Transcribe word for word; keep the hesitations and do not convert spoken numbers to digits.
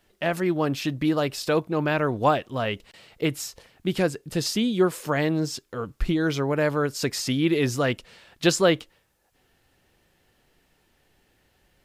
everyone should be like stoked no matter what. Like, it's because to see your friends or peers or whatever succeed is like, just like,